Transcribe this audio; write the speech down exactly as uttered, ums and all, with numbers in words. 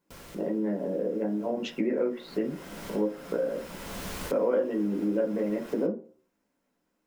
لان يعني هو مش كبير قوي في السن، هو في في اوائل الاربعينات كده،